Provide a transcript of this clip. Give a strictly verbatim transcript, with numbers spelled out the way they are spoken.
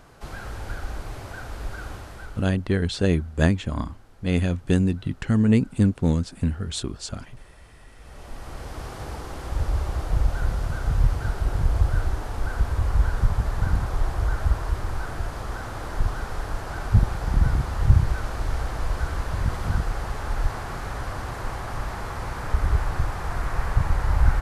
But I dare say Bang Xiang may have been the determining influence in her suicide.